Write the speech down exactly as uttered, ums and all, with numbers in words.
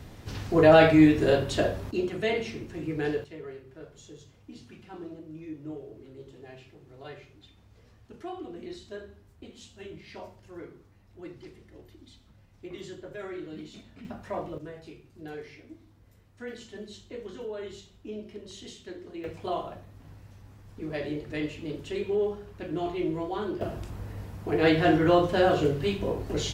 would argue that uh, intervention for humanitarian purposes is becoming a new norm in international relations. The problem is that it's been shot through with difficulties. It is at the very least a problematic notion. For instance, it was always inconsistently applied. You had intervention in Timor, but not in Rwanda, when eight hundred odd thousand people were